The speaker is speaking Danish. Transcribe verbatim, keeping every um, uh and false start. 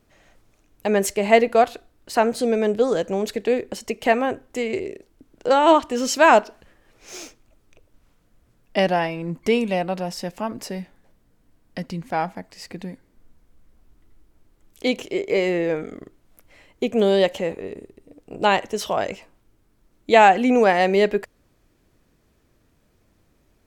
at man skal have det godt, samtidig med, at man ved, at nogen skal dø. Altså, det kan man, det, åh, det er så svært. Er der en del af dig, der ser frem til, at din far faktisk skal dø? Ikke, øh, ikke noget, jeg kan... Øh, nej, det tror jeg ikke. Jeg, lige nu er jeg mere bekymret.